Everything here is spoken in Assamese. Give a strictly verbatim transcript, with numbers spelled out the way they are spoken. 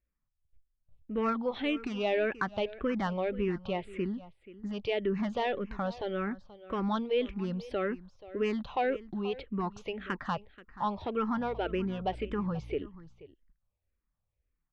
বৰগোহাঁইৰ কেৰিয়াৰৰ আটাইতকৈ ডাঙৰ বিৰতি আছিল যেতিয়া দুহেজাৰ ওঠৰ চনৰ কমনৱেলথ গেমছৰ ৱেলথৰ উইথ বক্সিং শাখাত অংশগ্ৰহণৰ বাবে নিৰ্বাচিত হৈছিল।